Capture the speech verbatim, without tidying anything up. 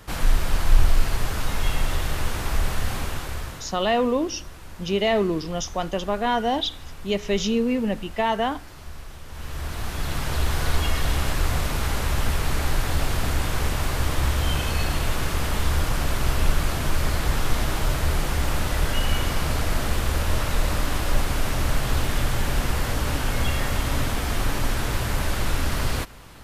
Saleu-los, gireu-los unes quantes vegades i afegiu-hi una picada